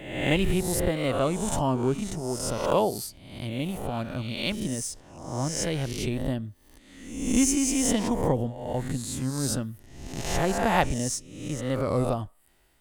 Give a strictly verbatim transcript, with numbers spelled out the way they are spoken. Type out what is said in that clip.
Many people spend their valuable time working towards such goals, and many find only emptiness once they have achieved them. This is the essential problem of consumerism. The chase for happiness is never over.